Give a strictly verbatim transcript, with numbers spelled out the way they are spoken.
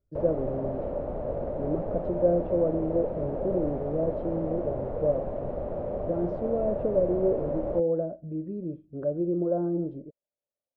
Zabulina mu makkati gaakyo waliwo enkulungo eya kyenvu omukwafu. Wansi waakyo waliwo ebikoola bibiri nga biri mu langi